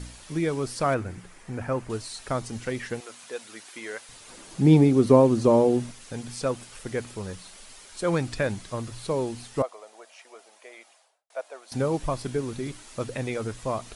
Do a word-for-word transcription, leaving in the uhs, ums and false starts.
Leah was silent in the helpless concentration of deadly fear. Mimi was all resolve and self-forgetfulness, so intent on the soul struggle in which she was engaged that there was no possibility of any other thought.